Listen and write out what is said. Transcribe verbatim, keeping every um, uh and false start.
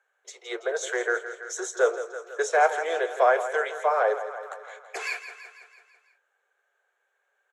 To the administrator system this afternoon at five thirty-five.